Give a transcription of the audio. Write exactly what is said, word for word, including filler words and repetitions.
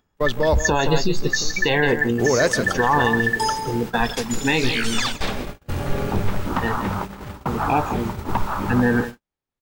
Ball. So I just used to stare at these oh, that's drawings in the back of these magazines and, and, and then